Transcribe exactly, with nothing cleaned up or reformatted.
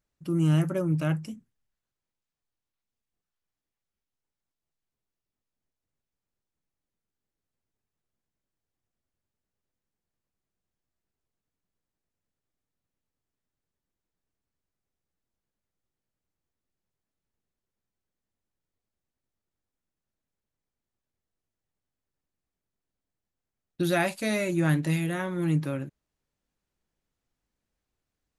Oportunidad de preguntarte. Tú sabes que yo antes era monitor.